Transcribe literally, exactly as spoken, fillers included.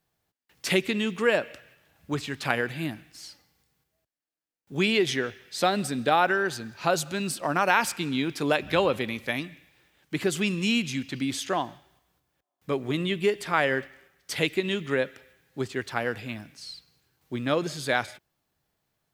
Take a new grip with your tired hands. We, as your sons and daughters and husbands, are not asking you to let go of anything because we need you to be strong. But when you get tired, take a new grip with your tired hands. We know this is asked